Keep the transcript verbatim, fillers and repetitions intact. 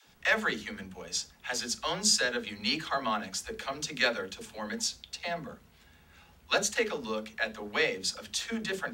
Every human voice has its own set of unique harmonics that come together to form its timbre. Let's take a look at the waves of two different